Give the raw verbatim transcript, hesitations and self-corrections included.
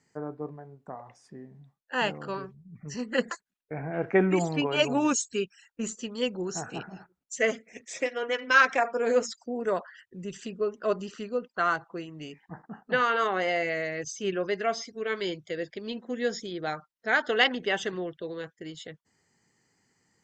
Per addormentarsi. Devo dire. Ecco, Eh, Perché è visti i lungo, è miei lungo. gusti, visti i miei gusti. Se, se non è macabro e oscuro, difficol- ho difficoltà, quindi. No, no, eh, sì, lo vedrò sicuramente perché mi incuriosiva. Tra l'altro lei mi piace molto come attrice.